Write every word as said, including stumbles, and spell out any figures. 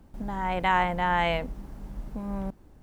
ได้ได้ได้อืม